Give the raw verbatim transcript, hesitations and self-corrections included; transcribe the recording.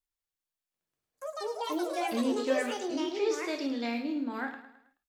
And if you're interested in learning more